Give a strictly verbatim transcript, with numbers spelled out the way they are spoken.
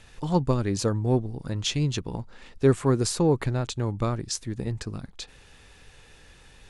All bodies are mobile and changeable, therefore the soul cannot know bodies through the intellect.